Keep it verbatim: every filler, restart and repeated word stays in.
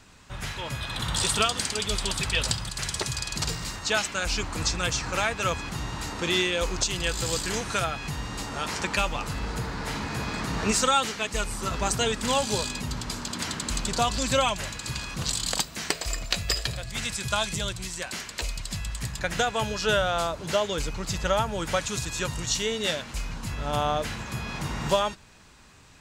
И сразу спрыгивал с велосипеда. Частая ошибка начинающих райдеров при учении этого трюка такова. Они сразу хотят поставить ногу и толкнуть раму. Как видите, так делать нельзя. Когда вам уже удалось закрутить раму и почувствовать ее кручение, вам